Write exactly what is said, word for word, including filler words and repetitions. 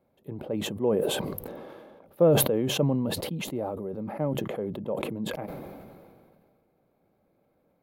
in place of lawyers. First, though, someone must teach the algorithm how to code the documents accurately.